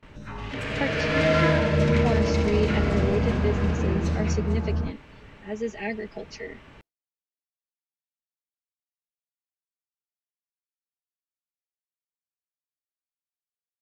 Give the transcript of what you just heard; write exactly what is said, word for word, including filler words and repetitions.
Particularly, forestry and related businesses are significant, as is agriculture.